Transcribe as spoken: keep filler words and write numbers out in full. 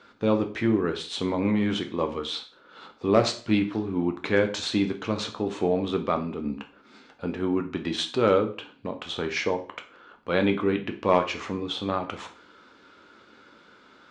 They are the purists among music lovers, the last people who would care to see the classical forms abandoned, and who would be disturbed, not to say shocked, by any great departure from the sonata.